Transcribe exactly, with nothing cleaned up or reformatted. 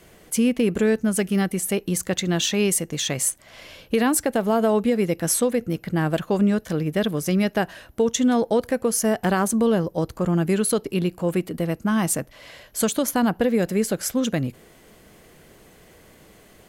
Цифрите и бројот на загинати се искачи на шеесет и шест. Иранската влада објави дека советник на врховниот лидер во земјата починал откако се разболел од коронавирусот или ковид деветнаесет, со што стана првиот висок службеник